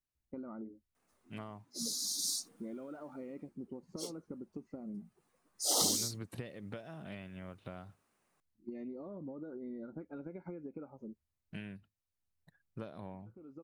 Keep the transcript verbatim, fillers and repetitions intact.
اتكلم عليها. اه يعني لو لقوا هي كانت متوصله والناس كانت بتشوف فعلا، والناس بتراقب بقى يعني ولا يعني اه ما هو ده يعني انا فاكر انا فاكر حاجه زي كده حصلت. امم لا اه فاكر بالظبط